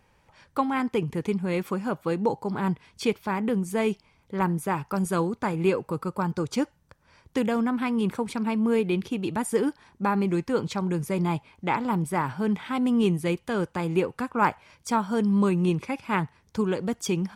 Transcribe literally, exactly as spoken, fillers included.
Công an tỉnh Thừa Thiên Huế phối hợp với Bộ Công an triệt phá đường dây làm giả con dấu tài liệu của cơ quan tổ chức. Từ đầu năm hai nghìn không trăm hai mươi đến khi bị bắt giữ, ba mươi đối tượng trong đường dây này đã làm giả hơn hai mươi nghìn giấy tờ tài liệu các loại cho hơn mười nghìn khách hàng, thu lợi bất chính